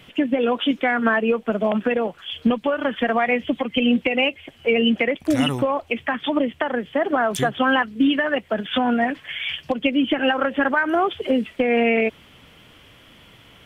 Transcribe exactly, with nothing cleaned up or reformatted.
Es que es de lógica, Mario, perdón, pero no puedes reservar eso porque el interés, el interés público claro. está sobre esta reserva, o sí. sea, son la vida de personas, porque dicen, la reservamos, este...